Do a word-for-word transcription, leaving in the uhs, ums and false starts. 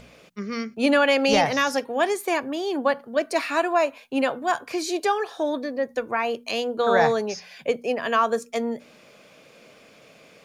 Mm-hmm. You know what I mean? Yes. And I was like, what does that mean? What, what, do, how do I, you know, well, cause you don't hold it at the right angle. Correct. and you, it, you know, and all this. And